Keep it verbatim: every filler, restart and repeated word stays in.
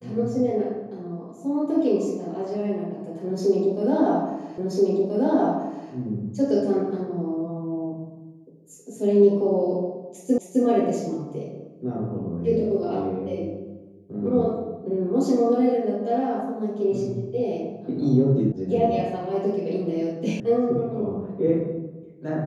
楽しめなあの、その時にしか味わえなかった楽しみとかが楽しみとかが、うん。ちょっと、たんあの、そそれにこう、つつ包まれてしまってなるほどね。っていうとこがあって、へえ。うん。もう、うん、もし戻れるんだったら、そんな気にしなうん。いで、あいいの、いよっていうじなんだ。ギャーギャー騒いどけばいいんだよって。うそっか。ーん。え、な